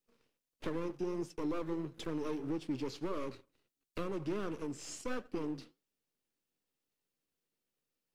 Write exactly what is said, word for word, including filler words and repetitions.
Corinthians eleven twenty-eight, which we just read, and again in Second